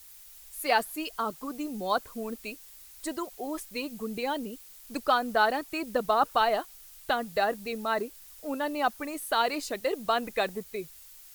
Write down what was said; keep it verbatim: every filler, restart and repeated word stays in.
ਸਿਆਸੀ ਆਗੂ ਦੀ ਮੌਤ ਹੋਣ 'ਤੇ ਜਦੋਂ ਉਸ ਦੇ ਗੁੰਡਿਆਂ ਨੇ ਦੁਕਾਨਦਾਰਾਂ 'ਤੇ ਦਬਾਅ ਪਾਇਆ ਤਾਂ ਡਰ ਦੇ ਮਾਰੇ ਉਨ੍ਹਾਂ ਨੇ ਆਪਣੇ ਸਾਰੇ ਸ਼ਟਰ ਬੰਦ ਕਰ ਦਿੱਤੇ।